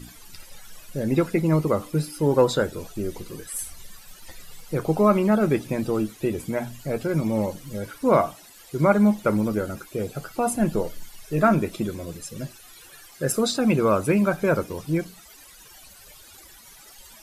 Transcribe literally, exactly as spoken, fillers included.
魅力的な音が複層がおしゃれということです。ここは見習うべき点と言っていいですね。というのも、服は生まれ持ったものではなくて ひゃくパーセント 選んで着るものですよね。そうした意味では全員がフェアだという